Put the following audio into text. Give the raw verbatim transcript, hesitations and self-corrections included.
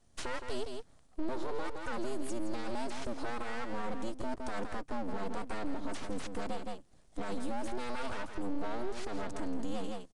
Fatih Muhammad Ali Jinnahलाई सुहारा वर्दीको तर्कको वैधता महसुस गरे र योजनालाई आफ्नो मौन समर्थन दिए।